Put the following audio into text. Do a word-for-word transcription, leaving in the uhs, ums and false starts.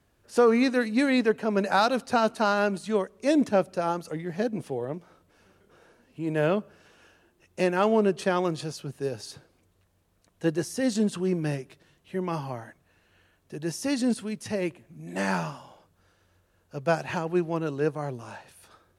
So either you're either coming out of tough times, you're in tough times, or you're heading for them, you know. And I want to challenge us with this. The decisions we make, hear my heart, the decisions we take now about how we want to live our life